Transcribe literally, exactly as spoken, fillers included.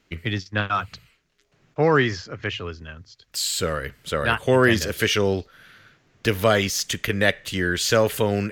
It is not. Hori's official is announced. Sorry, sorry. Not Hori's Nintendo. Official device to connect your cell phone